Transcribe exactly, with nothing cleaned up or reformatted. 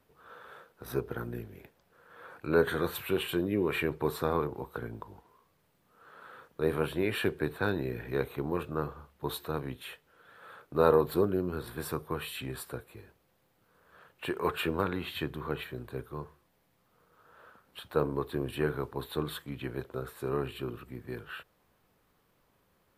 zebranymi, lecz rozprzestrzeniło się po całym okręgu. Najważniejsze pytanie, jakie można postawić narodzonym z wysokości, jest takie: czy otrzymaliście Ducha Świętego? Czytam o tym w Dziejach Apostolskich, dziewiętnasty rozdział, drugi wiersz.